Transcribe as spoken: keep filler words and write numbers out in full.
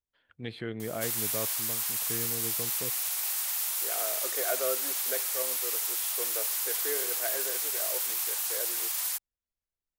Nicht irgendwie eigene Datenbanken kreieren oder sonst was. Ja, okay, also dieses Black Throne und so, das ist schon das, der schwerere Teil. Also es ist ja auch nicht sehr schwer, dieses